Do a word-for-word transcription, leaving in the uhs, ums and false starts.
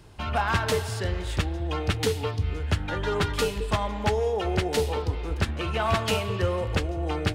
Pirates and shore, looking for more, young and old.